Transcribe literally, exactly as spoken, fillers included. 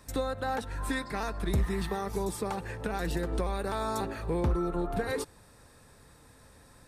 Todas cicatrizes marcam sua trajetória. Ouro no peixe.